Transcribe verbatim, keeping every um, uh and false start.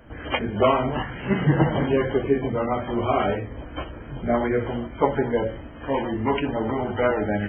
is done, and the expectations are not too high. Now we have some, something that's probably looking a little better than